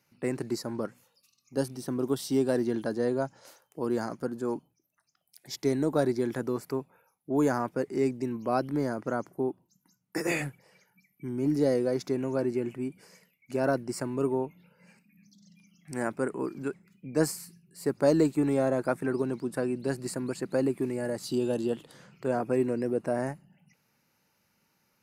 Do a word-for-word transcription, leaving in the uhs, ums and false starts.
Tenth दिसंबर दस दिसंबर को CA का रिजल्ट आ जाएगा। और यहाँ पर जो स्टेनो का रिजल्ट है दोस्तों वो यहाँ पर एक दिन बाद में यहाँ पर आपको मिल जाएगा। स्टेनो का रिजल्ट भी ग्यारह दिसंबर को यहाँ पर। और जो दस से पहले क्यों नहीं आ रहा है, काफ़ी लड़कों ने पूछा कि दस दिसंबर से पहले क्यों नहीं आ रहा है सीए का रिजल्ट, तो यहाँ पर इन्होंने बताया है